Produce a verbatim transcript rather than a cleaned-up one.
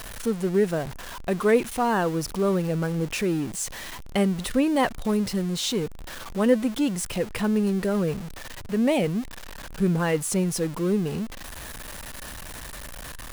of the river, a great fire was glowing among the trees, and between that point and the ship, one of the gigs kept coming and going. The men, whom I had seen so gloomy,